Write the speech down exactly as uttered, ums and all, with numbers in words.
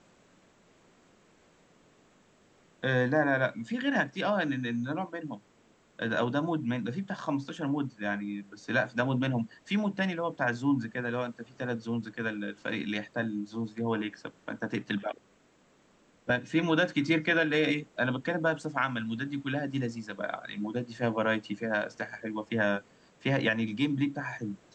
آه لا لا لا، في غيرها كتير، اه ان إن نوع منهم. ده- او ده مود من ده، في بتاع خمستاشر مود يعني، بس لا في ده مود منهم. في مود تاني اللي هو بتاع الزونز كده، اللي هو انت في ثلاث زونز كده، الفريق اللي يحتل الزونز دي هو اللي يكسب، فانت تقتل بقى. ففي مودات كتير كده اللي هي ايه، انا بتكلم بقى بصفه عامه، المودات دي كلها دي لذيذه بقى يعني، المودات دي فيها فرايتي، فيها اسلحه حلوه، فيها فيها يعني الجيم بلاي بتاعها حلو.